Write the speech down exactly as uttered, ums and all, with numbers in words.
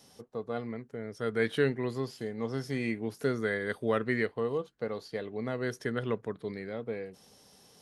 Totalmente. O sea, de hecho, incluso si, no sé si gustes de, de jugar videojuegos, pero si alguna vez tienes la oportunidad de